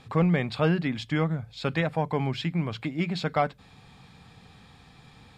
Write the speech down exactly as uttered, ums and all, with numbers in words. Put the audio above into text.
kun med en tredjedel styrke, så derfor går musikken måske ikke så godt.